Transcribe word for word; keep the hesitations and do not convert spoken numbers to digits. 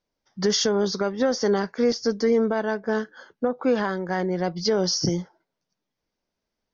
Dushobozwa byose na Kristo uduha imbaraga no kwihanganira byose.